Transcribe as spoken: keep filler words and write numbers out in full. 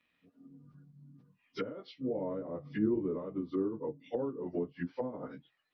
That's why I feel that I deserve a part of what you find.